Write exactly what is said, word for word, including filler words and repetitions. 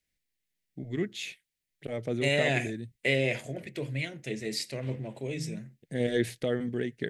o Groot pra fazer o cabo É, dele. é Rompe Tormentas, é Storm alguma coisa? É Stormbreaker.